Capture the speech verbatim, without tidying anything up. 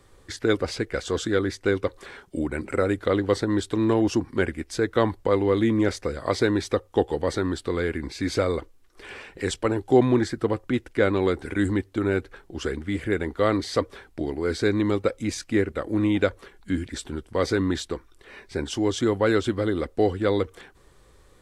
sekä sosialisteilta uuden radikaalivasemmiston nousu merkitsee kamppailua linjasta ja asemista koko vasemmistoleirin sisällä. Espanjan kommunistit ovat pitkään olleet ryhmittyneet, usein vihreiden kanssa, puolueeseen nimeltä Izquierda Unida, yhdistynyt vasemmisto. Sen suosio vajosi välillä pohjalle,